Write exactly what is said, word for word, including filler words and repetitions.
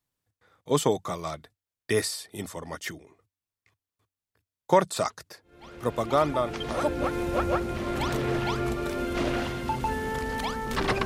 och så kallad desinformation. Kort sagt, propagandan